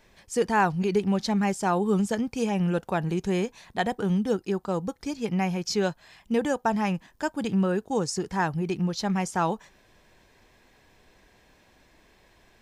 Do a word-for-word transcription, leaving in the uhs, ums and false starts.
Dự thảo Nghị định một trăm hai mươi sáu hướng dẫn thi hành luật quản lý thuế đã đáp ứng được yêu cầu bức thiết hiện nay hay chưa? Nếu được ban hành, các quy định mới của dự thảo Nghị định một trăm hai mươi sáu